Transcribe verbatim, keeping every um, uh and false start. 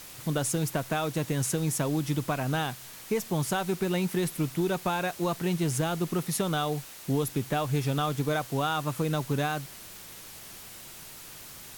Fundação Estatal de Atenção em Saúde do Paraná, responsável pela infraestrutura para o aprendizado profissional. O Hospital Regional de Guarapuava foi inaugurado